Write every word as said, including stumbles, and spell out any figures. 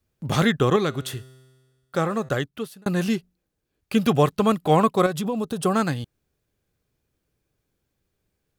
ଭାରି ଡର ଲାଗୁଛି, କାରଣ ଦାୟିତ୍ୱ ସିନା ନେଲି, କିନ୍ତୁ ବର୍ତ୍ତମାନ କ'ଣ କରାଯିବ ମୋତେ ଜଣାନାହିଁ।